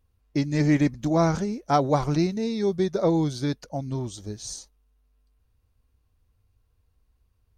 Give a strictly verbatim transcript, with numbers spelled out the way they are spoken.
E nevelet-doare ha warlene eo bet aozet an nozvezh.